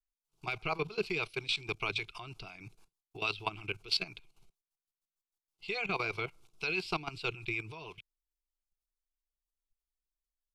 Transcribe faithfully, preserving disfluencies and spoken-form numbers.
My probability of finishing the project on time was one hundred percent. Here, however, there is some uncertainty involved.